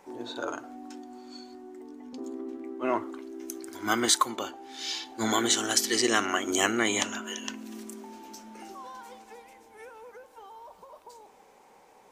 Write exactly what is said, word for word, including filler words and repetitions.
Ya saben. Bueno, no mames, compa. No mames, son las tres de la mañana y a la verga.